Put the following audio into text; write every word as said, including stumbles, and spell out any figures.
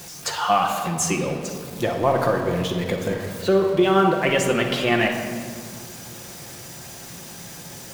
tough and sealed. Yeah, a lot of car advantage to make up there. So beyond, I guess, the mechanic